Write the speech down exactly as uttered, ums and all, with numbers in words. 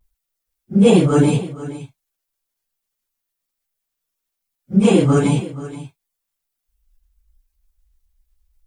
debole, debole, debole.